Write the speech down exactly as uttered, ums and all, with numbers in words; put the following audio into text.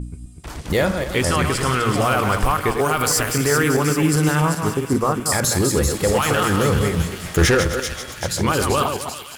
Yeah. It's not like it's coming in a lot out of my pocket. Or have a secondary one of these in the house for fifty bucks. Absolutely. Get one for every room. For sure. Absolutely. Might as well.